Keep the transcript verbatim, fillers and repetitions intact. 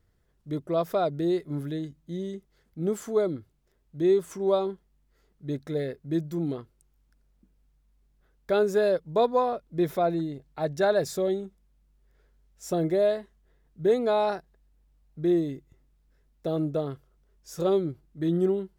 bekwlafa bevlei i nufuem befluan beklɛ beduma kanzɛ bɔbɔ befali ajálɛ sɔ́ny saŋgɛ beŋa betandá sram benyuŋ.